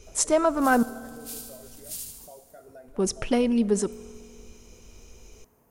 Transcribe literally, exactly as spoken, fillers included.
Stem over my was plainly visible.